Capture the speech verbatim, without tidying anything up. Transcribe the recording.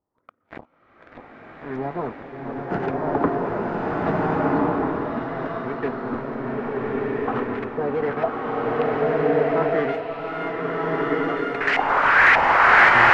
上げれば完成です。